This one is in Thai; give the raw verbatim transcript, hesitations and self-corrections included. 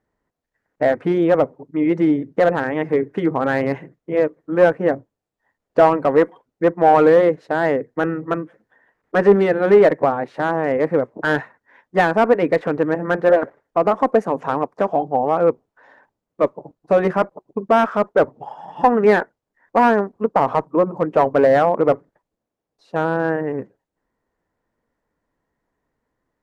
แต่พี่ก็แบบมีวิธีแก้ปัญหาไงคือพี่อยู่หอในไงพี่ก็เลือกที่จะจองกับเว็บเว็บมอลเลยใช่มันมันมันจะมีรายละเอียดกว่าใช่ก็คือแบบอ่ะอย่างถ้าเป็นเอกชนใช่ไหมมันจะแบบเราต้องเข้าไปสอบถามกับเจ้าของหอว่าเออแบบสวัสดีครับคุณป้าครับแบบห้องเนี้ยว่างหรือเปล่าครับหรือว่ามีคนจองไปแล้วหรือแบบใช่